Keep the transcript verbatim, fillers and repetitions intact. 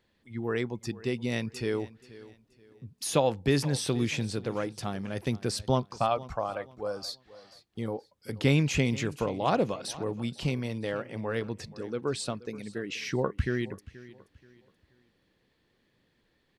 You were able to dig in to solve business solutions at the right time. And I think the Splunk Cloud product was, you know, a game changer for a lot of us, where we came in there and were able to deliver something in a very short period of